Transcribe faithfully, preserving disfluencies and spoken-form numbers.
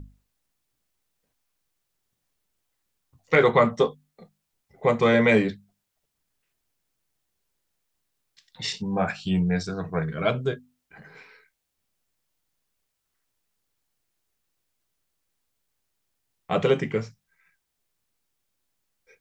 Pero ¿cuánto, cuánto debe medir? Imagínese, es re grande. Atléticas.